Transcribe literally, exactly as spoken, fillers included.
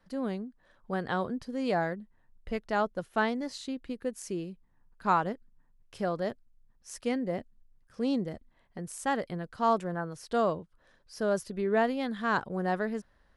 doing, went out into the yard, picked out the finest sheep he could see, caught it, killed it, skinned it, cleaned it, and set it in a cauldron on the stove, so as to be ready and hot whenever his